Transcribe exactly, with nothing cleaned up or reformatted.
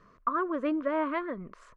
I was in their hands.